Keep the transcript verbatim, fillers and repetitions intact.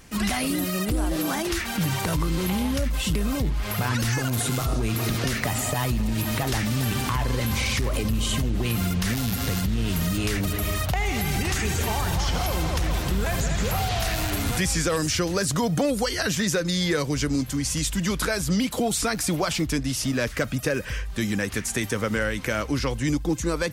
Dahil ay Dagoloniot Delo Bandong subakwe Tuku kasay ni kalami Arem show emission when we penye yew. Hey, this is our show. Let's go. This is our show. Let's go. Bon voyage les amis. Roger Muntu ici. Studio treize, micro cinq, c'est Washington D C, la capitale de United States of America. Aujourd'hui, nous continuons avec